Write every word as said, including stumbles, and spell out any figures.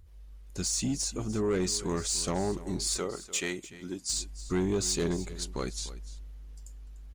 The seeds of the race were sown in Sir J. Blitz's previous sailing exploits.